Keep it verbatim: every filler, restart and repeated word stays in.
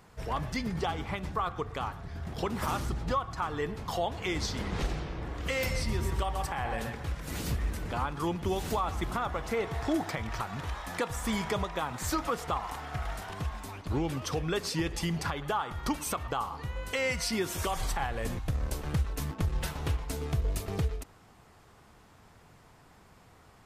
ความยิ่งใหญ่แห่งปรากฏการณ์ค้นหาสุดยอดทาเลนต์ของเอเชีย Asia's Got Talent การรวมตัวกว่าสิบห้าประเทศผู้แข่งขันกับสี่กรรมการซูเปอร์สตาร์ร่วมชมและเชียร์ทีมไทยได้ทุกสัปดาห์ Asia's Got Talent